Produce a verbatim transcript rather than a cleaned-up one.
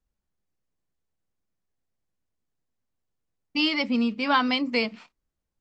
Sí, definitivamente.